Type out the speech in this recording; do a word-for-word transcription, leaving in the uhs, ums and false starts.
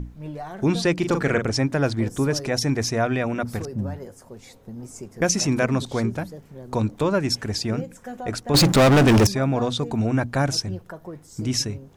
Un séquito que representa las virtudes que hacen deseable a una persona. Casi sin darnos cuenta, con toda discreción, Expósito habla del deseo amoroso como una cárcel. Dice,